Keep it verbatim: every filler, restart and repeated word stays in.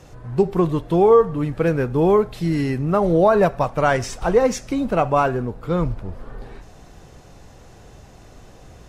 do produtor, do empreendedor que não olha para trás. Aliás, quem trabalha no campo